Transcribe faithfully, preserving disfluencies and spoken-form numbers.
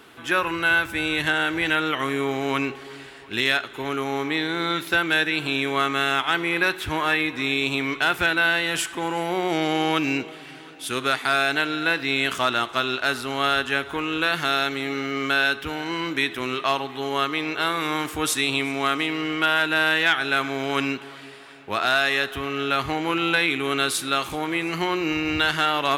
فجرنا فيها من العيون ليأكلوا من ثمره وما عملته أيديهم أفلا يشكرون سبحان الذي خلق الأزواج كلها مما تنبت الأرض ومن أنفسهم ومما لا يعلمون وآية لهم الليل نسلخ منه النهار